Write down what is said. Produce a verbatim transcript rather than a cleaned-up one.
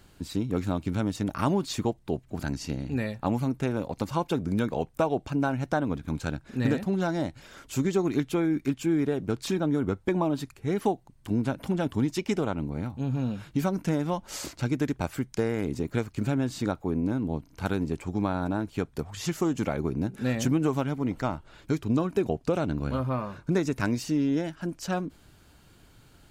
씨, 여기서 나온 김사면 씨는 아무 직업도 없고 당시에 네. 아무 상태의 어떤 사업적 능력이 없다고 판단을 했다는 거죠, 경찰은. 네. 근데 통장에 주기적으로 일주일, 일주일에 며칠 간격으로 몇백만 원씩 계속 통장, 통장에 돈이 찍히더라는 거예요. 음흠. 이 상태에서 자기들이 봤을 때 이제 그래서 김사면 씨 갖고 있는 뭐 다른 이제 조그마한 기업들 혹시 실소유주를 알고 있는 네. 주변 조사를 해보니까 여기 돈 나올 데가 없더라는 거예요. 아하. 근데 이제 당시에 한참